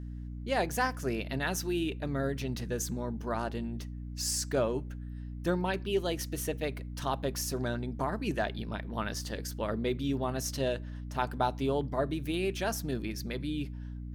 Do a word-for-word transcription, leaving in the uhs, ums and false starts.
Yeah, exactly. And as we emerge into this more broadened scope, there might be like specific topics surrounding Barbie that you might want us to explore. Maybe you want us to talk about the old Barbie V H S movies. Maybe